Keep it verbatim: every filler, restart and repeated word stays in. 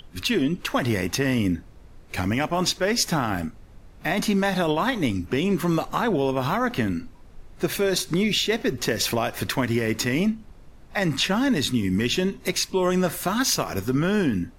of June twenty eighteen. Coming up on Space Time, antimatter lightning beamed from the eyewall of a hurricane, the first New Shepard test flight for twenty eighteen, and China's new mission exploring the far side of the moon.